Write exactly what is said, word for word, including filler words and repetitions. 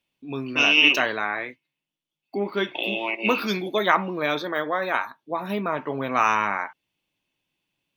มึงน่ะที่ใจร้ายกูเคยเมื่อคืนกูก็ย้ำมึงแล้วใช่ไหมว่าอย่าว่าให้มาตรงเวลา